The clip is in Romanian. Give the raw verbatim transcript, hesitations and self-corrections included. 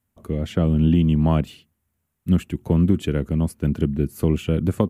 că așa în linii mari, nu știu, conducerea, că nu o să te întreb de Solskjaer. De fapt,